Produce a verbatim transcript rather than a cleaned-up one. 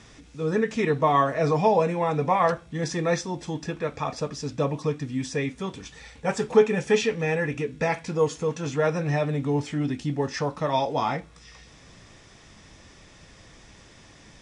the indicator bar as a whole, anywhere on the bar, you're going to see a nice little tooltip that pops up. It says double click to view save filters. That's a quick and efficient manner to get back to those filters rather than having to go through the keyboard shortcut Alt Y.